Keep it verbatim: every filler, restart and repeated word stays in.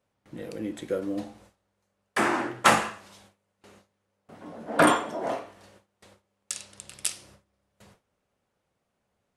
Yeah, we need to go more.